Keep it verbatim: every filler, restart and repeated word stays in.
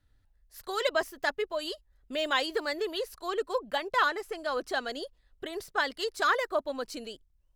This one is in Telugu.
స్కూలు బస్సు తప్పిపోయి, మేం ఐదు మందిమి స్కూలుకు గంట ఆలస్యంగా వచ్చామని ప్రిన్సిపాల్కి చాలా కోపమొచ్చింది.